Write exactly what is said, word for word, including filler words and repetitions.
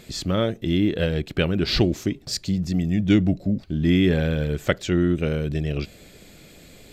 et euh, qui permet de chauffer, ce qui diminue de beaucoup les euh, factures euh, d'énergie.